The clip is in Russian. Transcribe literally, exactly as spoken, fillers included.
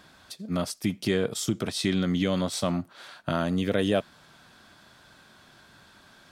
на стыке с суперсильным Йонасом, невероятно